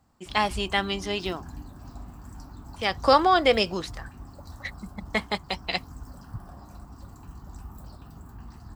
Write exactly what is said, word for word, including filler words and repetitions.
Así también soy yo. O sea, como donde me gusta.